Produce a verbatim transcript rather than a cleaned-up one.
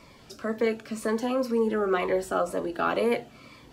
Perfect, because sometimes we need to remind ourselves that we got it,